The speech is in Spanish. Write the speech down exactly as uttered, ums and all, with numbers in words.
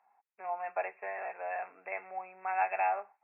No me parece de verdad de muy mal agrado